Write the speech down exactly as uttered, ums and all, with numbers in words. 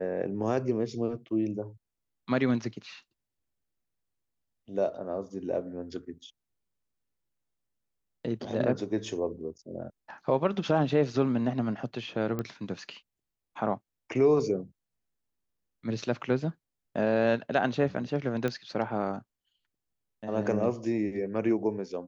المهاجم اسمه ايه الطويل ده؟ ماريو مانزوكيتش. لا انا قصدي اللي قبل مانزوكيتش. بحب اللي قبل. مانزوكيتش برضه بس انا. هو برضو بصراحة أنا شايف ظلم إن إحنا ما نحطش روبرت ليفاندوفسكي. حرام. كلوزا. ميروسلاف كلوزا. آه لا، أنا شايف أنا شايف ليفاندوفسكي بصراحة. انا كان آه قصدي ماريو جوميز عموماً.